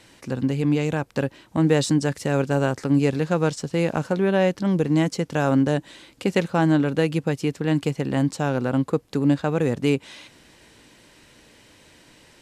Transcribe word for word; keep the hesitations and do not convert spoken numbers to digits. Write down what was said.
Hem yayraptır. on beşinji oktýabrda Azatlygyň yerli habarçysy Ahal welaýatynyň birnäçe etrawynda keselhanalarda gepatit bilen kesellän çağalaryň köpdigini habar berdi.